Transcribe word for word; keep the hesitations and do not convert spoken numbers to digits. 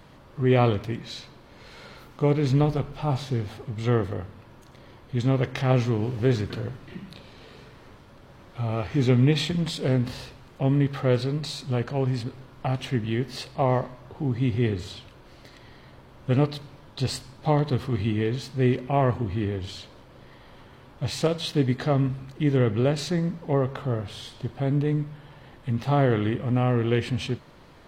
realities. God is not a passive observer. He's not a casual visitor. Uh, his omniscience and omnipresence, like all his attributes, are who he is. They're not just part of who he is, they are who he is. As such, they become either a blessing or a curse, depending entirely on our relationship